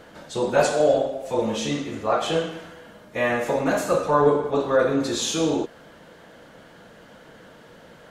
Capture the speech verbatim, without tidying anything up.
So that's all for the machine introduction. And for the next part, what we are going to show